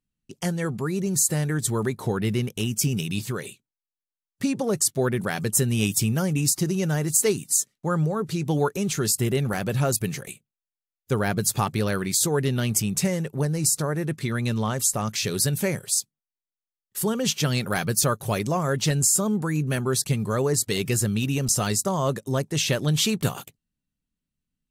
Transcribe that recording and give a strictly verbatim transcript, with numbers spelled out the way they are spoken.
and their breeding standards were recorded in eighteen eighty-three. People exported rabbits in the eighteen nineties to the United States, where more people were interested in rabbit husbandry. The rabbit's popularity soared in nineteen ten when they started appearing in livestock shows and fairs. Flemish giant rabbits are quite large, and some breed members can grow as big as a medium-sized dog like the Shetland sheepdog.